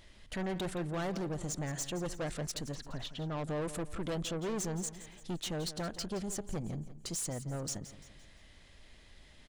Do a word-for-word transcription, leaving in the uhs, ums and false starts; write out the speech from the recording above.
Turner differed widely with his master with reference to this question, although for prudential reasons he chose not to give his opinion to said Mosen.